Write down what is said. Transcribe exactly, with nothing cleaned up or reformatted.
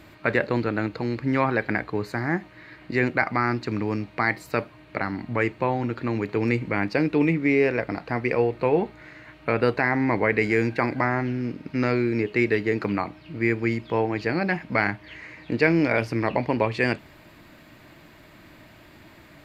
ở địa tông tần đằng thông nho là cái nạ cổ xá dương đã ban chùm luôn bài sập làm bay po được không với tu ní và chẳng tu ní vi là cái nạ tham vi ô tố ở tơ tam mà vậy để dương trong ban nơi nhiệt ti để dương cầm nọt vi vi po người chẳng đó bà chẳng sầm lập bóng phun bảo chơi